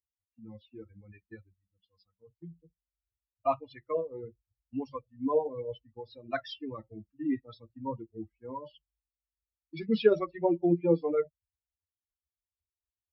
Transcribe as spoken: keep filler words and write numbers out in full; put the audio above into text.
financière et monétaire de mille neuf cent cinquante-huit. Par conséquent, euh, mon sentiment euh, en ce qui concerne l'action accomplie est un sentiment de confiance. C'est aussi un sentiment de confiance dans la